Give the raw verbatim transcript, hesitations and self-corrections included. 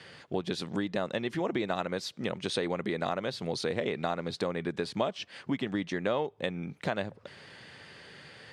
we'll just read down. And if you want to be anonymous, you know, just say you want to be anonymous, and we'll say, hey, anonymous donated this much. We can read your note and kind of